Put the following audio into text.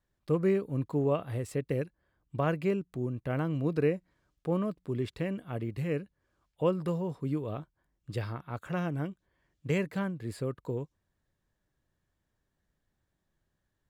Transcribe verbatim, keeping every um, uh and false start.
ᱛᱚᱵᱮ, ᱩᱱᱠᱩᱣᱟᱜ ᱦᱮᱡᱥᱮᱴᱮᱨ ᱵᱟᱨᱜᱮᱞ ᱯᱩᱱ ᱴᱟᱲᱟᱝ ᱢᱩᱫᱽᱨᱮ ᱯᱚᱱᱚᱛ ᱯᱩᱞᱤᱥ ᱴᱷᱮᱱ ᱟᱹᱰᱤ ᱰᱷᱮᱨ ᱚᱞᱫᱚᱦᱚ ᱦᱩᱭᱩᱜᱼᱟ, ᱡᱟᱦᱟᱸ ᱟᱠᱷᱲᱟ ᱟᱱᱟᱜ ᱰᱷᱮᱨᱜᱟᱱ ᱨᱤᱥᱳᱨᱴ ᱠᱚ